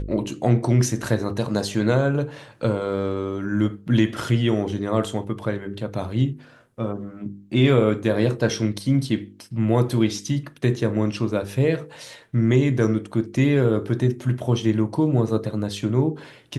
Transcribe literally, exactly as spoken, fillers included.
Hong Hong Kong, c'est très international. Euh, le- les prix, en général, sont à peu près les mêmes qu'à Paris. Euh, et euh, derrière, t'as Chongqing qui est moins touristique. Peut-être il y a moins de choses à faire. Mais d'un autre côté, euh, peut-être plus proche des locaux, moins internationaux.